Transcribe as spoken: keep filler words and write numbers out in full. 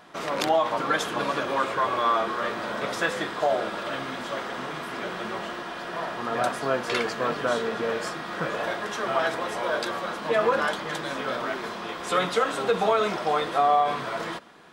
Block the rest of the motherboard from uh, excessive cold. My last legs here as far as battery goes. Yeah, what? So in terms of the boiling point, um,